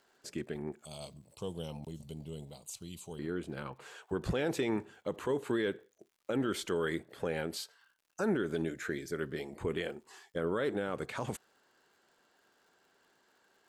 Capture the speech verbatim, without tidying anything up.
landscaping uh, program we've been doing about three, four years now. We're planting appropriate understory plants under the new trees that are being put in. And right now, the California